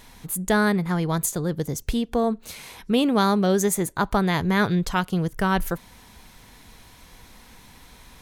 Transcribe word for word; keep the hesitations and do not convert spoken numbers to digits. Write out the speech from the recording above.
it's done and how he wants to live with his people. Meanwhile, Moses is up on that mountain talking with God for